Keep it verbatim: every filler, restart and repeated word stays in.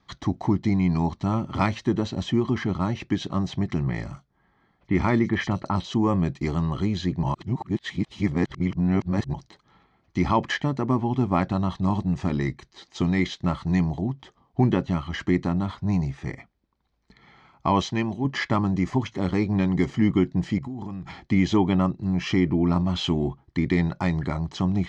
Tukulti-Ninurta reichte das assyrische Reich bis ans Mittelmeer. Die heilige Stadt Assur mit ihren riesigen Die Hauptstadt aber wurde weiter nach Norden verlegt, zunächst nach Nimrud, hundert Jahre später nach Ninive. Aus Nimrud stammen die furchterregenden geflügelten Figuren, die sogenannten Shedu Lamassu, die den Eingang zum Nil